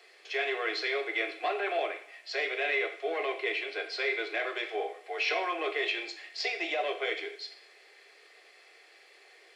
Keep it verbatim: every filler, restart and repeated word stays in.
January sale begins Monday morning. Save at any of four locations and save as never before. For showroom locations, see the yellow pages.